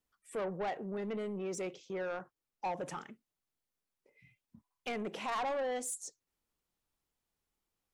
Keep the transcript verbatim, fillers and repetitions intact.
for what women in music hear all the time. And the catalyst